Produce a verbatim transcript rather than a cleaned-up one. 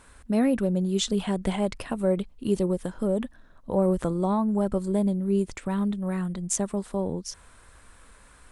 Married women usually had the head covered either with a hood or with a long web of linen wreathed round and round in several folds.